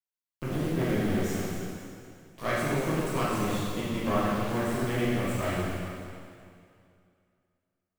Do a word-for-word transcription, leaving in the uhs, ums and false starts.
dreizehn Uhr fünfundzwanzig in die Bahn Kreuz von Berlin ein.